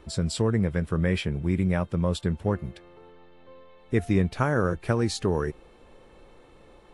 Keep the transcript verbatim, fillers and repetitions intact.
and sorting of information, weeding out the most important. If the entire R. Kelly story